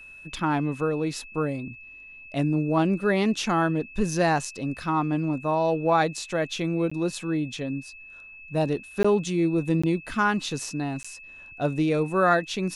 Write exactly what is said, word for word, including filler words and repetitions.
time of early spring, and the one grand charm it possessed in common with all wide-stretching woodless regions, that it filled you with a new consciousness of the overarching